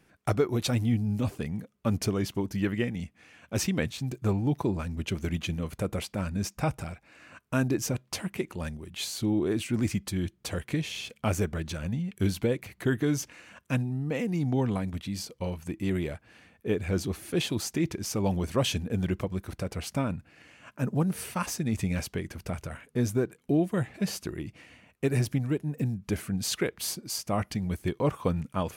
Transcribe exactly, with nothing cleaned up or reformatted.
about which I knew nothing until I spoke to Yevgeny. As he mentioned, the local language of the region of Tatarstan is Tatar, and it's a Turkic language, so it's related to Turkish, Azerbaijani, Uzbek, Kyrgyz, and many more languages of the area. It has official status along with Russian in the Republic of Tatarstan. And one fascinating aspect of Tatar is that over history, it has been written in different scripts, starting with the Orkhon alphabet